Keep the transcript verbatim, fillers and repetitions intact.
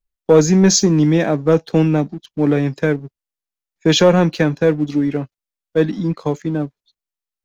بازی مثل نیمه اول تند نبود، ملایم‌تر بود. فشار هم کمتر بود رو ایران، ولی این کافی نبود.